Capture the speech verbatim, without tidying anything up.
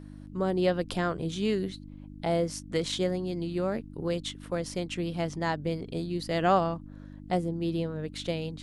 money of account is used as the shilling in New York, which for a century has not been in use at all as a medium of exchange.